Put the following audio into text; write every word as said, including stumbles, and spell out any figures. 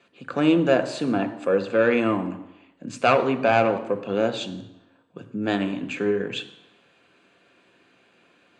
He claimed that sumac for his very own and stoutly battled for possession with many intruders.